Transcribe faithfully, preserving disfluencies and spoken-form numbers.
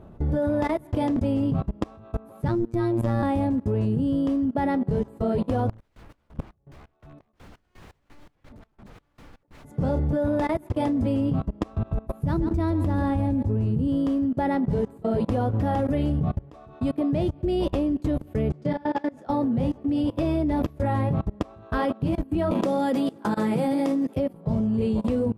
the less can be. Sometimes I am green, but I'm good for your purple as can be. Sometimes I am green, but I'm good for your curry. You can make me into fritters or make me in a fry. I give your body iron if only you